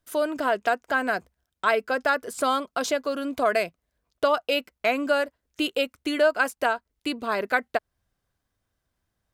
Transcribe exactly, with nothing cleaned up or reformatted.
Headphone घालतात कानांत, आयकतात सोंग अशें करून थोडे. तो एक एंगर ती एक तिडक आसता ती भायर काडटा